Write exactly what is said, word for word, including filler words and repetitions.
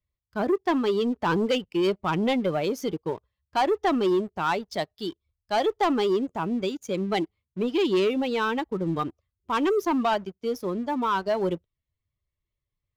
கருத்தம்மையின் தங்கைக்கு பன்னெண்டு வயசு இருக்கும். கருத்தம்மையின் தாய் சக்கி. கருத்தம்மையின் தந்தை செம்பன். மிக ஏழ்மையான குடும்பம். பணம் சம்பாதித்து சொந்தமாக ஒரு